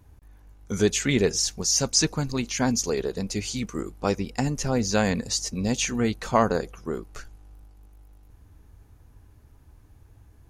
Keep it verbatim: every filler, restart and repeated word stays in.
The treatise was subsequently translated into Hebrew by the anti-Zionist Neturei Karta group.